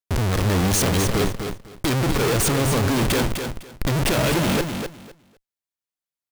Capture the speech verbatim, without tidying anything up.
ഈ സമയത്ത് എന്ത് പ്രയാസങ്ങൾ പങ്കുവയ്ക്കാൻ എനിക്ക് ആരുമില്ല.